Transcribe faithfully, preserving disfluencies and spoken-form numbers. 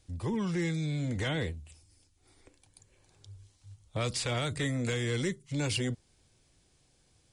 Golden Guide. At sa aking dialect na si